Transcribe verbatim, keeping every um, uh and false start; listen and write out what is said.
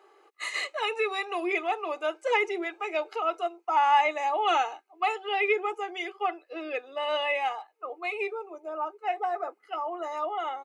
ทั้งชีวิตหนูคิดว่าหนูจะใช้ชีวิตไปกับเขาจนตายแล้วอะไม่เคยคิดว่าจะมีคนอื่นเลยอะหนูไม่คิดว่าหนูจะรักใครได้แบบเขาแล้วอะ